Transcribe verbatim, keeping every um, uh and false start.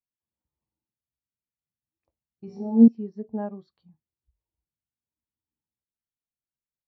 Изменить язык на русский.